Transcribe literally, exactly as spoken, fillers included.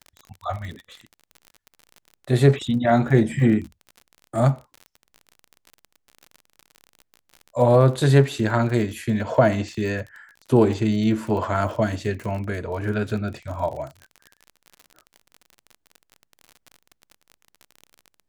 完美的皮。这些皮娘可以去啊，哦，这些皮还可以去换一些，做一些衣服，还换一些装备的，我觉得真的挺好玩的。